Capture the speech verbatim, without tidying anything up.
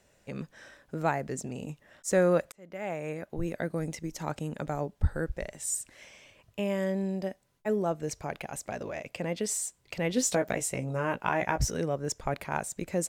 vibe as me. So today we are going to be talking about purpose. And I love this podcast, by the way. Can I just can I just start by saying that I absolutely love this podcast because